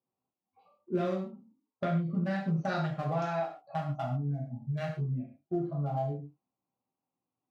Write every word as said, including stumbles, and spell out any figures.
แล้วตอนนี้คุณแม่คุณทราบไหมครับว่าทางสามีใหม่ของคุณแม่คุณเนี่ยผู้ทำร้าย